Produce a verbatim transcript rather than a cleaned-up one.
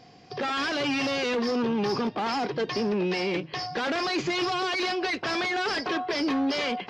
காலையிலே உன் முகம் பார்த்த பின்னே கடமை செய்வாய் எங்கள் தமிழ்நாட்டு பெண்ணே.